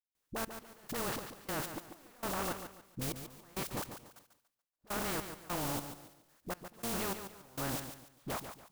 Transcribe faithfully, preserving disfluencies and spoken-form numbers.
那这位是让我们没没教练让我们那终究我们要